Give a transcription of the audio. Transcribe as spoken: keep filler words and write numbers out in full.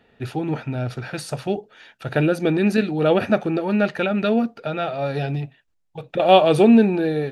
تليفون واحنا في الحصه فوق، فكان لازم ننزل. ولو احنا كنا قلنا الكلام دوت انا آه، يعني كنت اه اظن ان